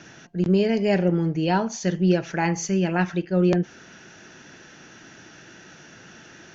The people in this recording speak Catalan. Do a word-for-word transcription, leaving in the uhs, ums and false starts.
Primera Guerra Mundial serví a França i a l'Àfrica Oriental.